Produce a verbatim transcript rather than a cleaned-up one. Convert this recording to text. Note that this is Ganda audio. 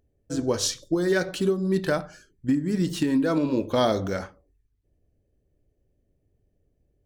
zibwa sikweya kilomita bibiri kyenda mu mukaaga.